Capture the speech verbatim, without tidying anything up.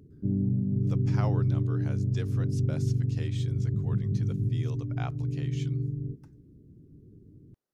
The power number has different specifications according to the field of application.